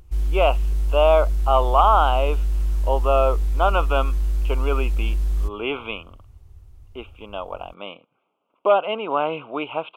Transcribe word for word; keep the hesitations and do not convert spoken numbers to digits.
Yes, they're alive, although none of them can really be living, if you know what I mean. But anyway, we have